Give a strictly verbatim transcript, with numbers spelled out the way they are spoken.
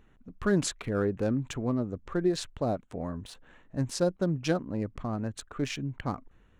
The prince carried them to one of the prettiest platforms, and set them gently upon its cushioned top.